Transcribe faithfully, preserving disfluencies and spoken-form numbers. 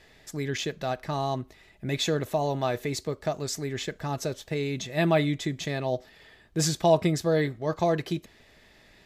leadership dot com. And make sure to follow my Facebook Cutlass Leadership Concepts page and my YouTube channel. This is Paul Kingsbury. Work hard to keep